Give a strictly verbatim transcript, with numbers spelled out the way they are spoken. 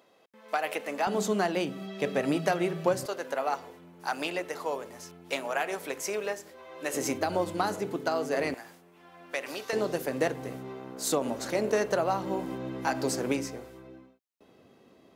Para que tengamos una ley que permita abrir puestos de trabajo a miles de jóvenes en horarios flexibles, necesitamos más diputados de Arena. Permítenos defenderte. Somos gente de trabajo a tu servicio.